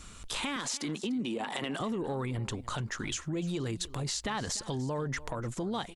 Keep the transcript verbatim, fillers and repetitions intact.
Caste in India and in other Oriental countries regulates by status a large part of the life.